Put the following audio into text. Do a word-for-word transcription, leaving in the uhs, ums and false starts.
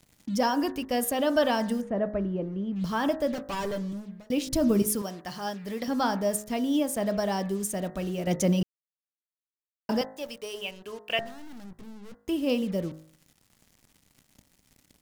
ಜಾಗತಿಕ ಸರಬರಾಜು ಸರಪಳಿಯಲ್ಲಿ ಭಾರತದ ಪಾಲನ್ನು ಬಲಿಷ್ಠಗೊಳಿಸುವಂತಹ ದೃಢವಾದ ಸ್ಥಳೀಯ ಸರಬರಾಜು ಸರಪಳಿಯ ರಚನೆಗೆ ಅಗತ್ಯವಿದೆ ಎಂದು ಪ್ರಧಾನಮಂತ್ರಿ ಒತ್ತಿ ಹೇಳಿದರು.